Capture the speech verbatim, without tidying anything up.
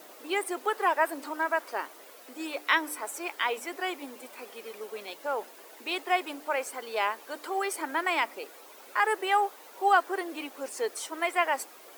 बियो जोबोद रागा जोंथावना बाथ्रा दि आं सासे आइजो ड्राइभिं दिथागिरि लुबैनायखौ बे ड्राइभिं फरायसालिआ गोथौवै सानना नायाखै आरो बेयाव हौवा फोरोंगिरिफोरसो थिसननाय जागासिनो।